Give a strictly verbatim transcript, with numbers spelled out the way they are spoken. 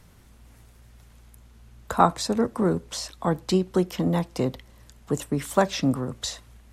Coxeter groups are deeply connected with reflection groups.